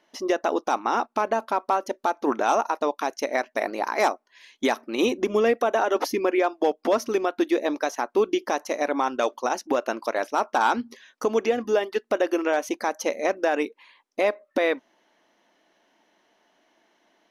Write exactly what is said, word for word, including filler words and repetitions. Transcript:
senjata utama pada kapal cepat rudal atau K C R T N I A L, yakni dimulai pada adopsi meriam Bofors lima puluh tujuh M K satu di K C R Mandaw Class buatan Korea Selatan, kemudian berlanjut pada generasi K C R dari E P